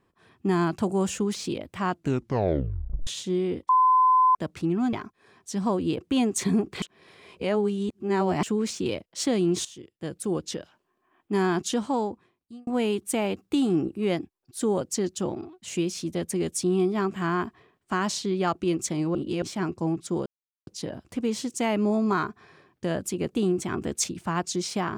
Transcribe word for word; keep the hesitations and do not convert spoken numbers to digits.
那透过书写，他得到诗的评论奖之后，也变成 L V 那位书写摄影史的作者。那之后，因为在电影院做这种学习的这个经验，让他发誓要变成一位影像工作者，特别是在 M O M A 的这个电影奖的启发之下，